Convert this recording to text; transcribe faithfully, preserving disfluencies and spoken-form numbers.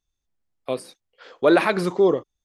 حصل. ولا حجز كوره.